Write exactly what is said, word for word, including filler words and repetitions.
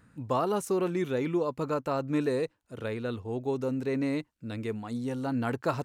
ಬಾಲಸೋರಲ್ಲಿ ರೈಲು ಅಪಘಾತ ಆದ್ಮೇಲೆ ರೈಲಲ್ಲ್ ಹೋಗೋದಂದ್ರೇನೇ ನಂಗೆ ಮೈಯೆಲ್ಲ ನಡ್ಕ ಹತ್ತತ್ತೆ.